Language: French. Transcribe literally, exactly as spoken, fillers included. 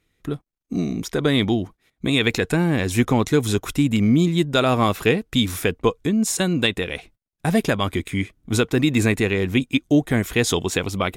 Hum, c'était bien beau. Mais avec le temps, à ce compte-là vous a coûté des milliers de dollars en frais, puis vous ne faites pas une scène d'intérêt. Avec la banque Q, vous obtenez des intérêts élevés et aucun frais sur vos services bancaires.